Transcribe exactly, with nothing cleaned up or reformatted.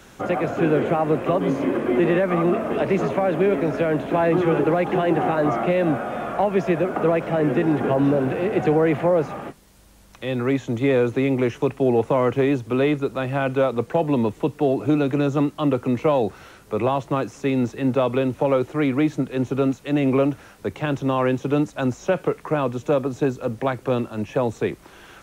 Take us through their travel clubs. They did everything, at least as far as we were concerned, to try and ensure that the right kind of fans came. Obviously the, the right kind didn't come, and it's a worry for us. In recent years, the English football authorities believed that they had uh, the problem of football hooliganism under control. But last night's scenes in Dublin follow three recent incidents in England, the Cantona incidents and separate crowd disturbances at Blackburn and Chelsea.